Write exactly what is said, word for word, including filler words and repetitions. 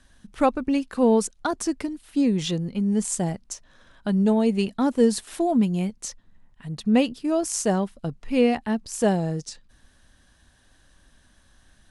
probably cause utter confusion in the set, annoy the others forming it, and make yourself appear absurd.